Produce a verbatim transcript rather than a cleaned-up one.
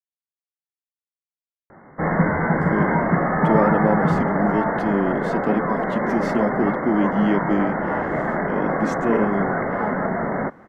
To já nemám asi důvod se tady partit s nějakou odpovědí, aby, abyste